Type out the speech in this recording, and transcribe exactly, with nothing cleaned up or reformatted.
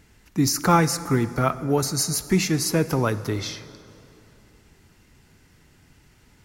The skyscraper was a suspicious satellite dish.